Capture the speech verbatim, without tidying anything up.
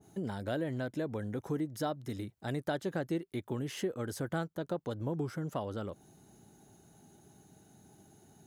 नागालँडांतल्या बंडखोरीक जाप दिली आनी ताचेखातीर एकुणीसशें अडसठांत ताका पद्मभूषण फावो जालो.